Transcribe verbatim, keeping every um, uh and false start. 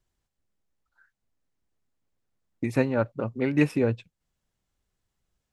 Sí, señor, dos mil dieciocho.